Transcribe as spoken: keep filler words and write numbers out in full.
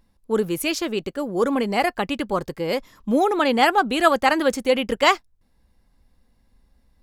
ஒரு விசேஷ வீட்டுக்கு ஒரு மணி நேரம் கட்டிட்டு போறதுக்கு மூணு மணி நேரமா பீரோவ திறந்து வச்சு தேடிட்டு இருக்க?